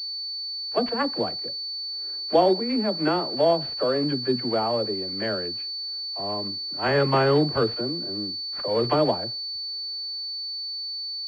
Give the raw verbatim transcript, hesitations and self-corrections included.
Let's act like it. While we have not lost our individuality in marriage, um, I am my own person, and so is my wife.